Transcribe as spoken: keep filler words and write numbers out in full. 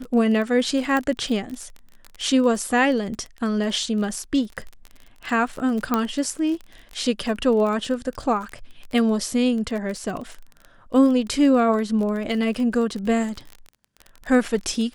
whenever she had the chance. She was silent unless she must speak. Half unconsciously, she kept a watch of the clock and was saying to herself, "Only two hours more and I can go to bed." Her fatigue